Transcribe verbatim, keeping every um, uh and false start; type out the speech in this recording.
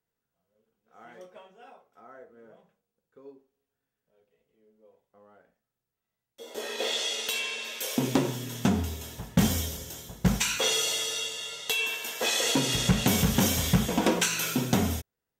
All right. See what comes out. All right, man. You know? Cool. Okay, here we go. All right.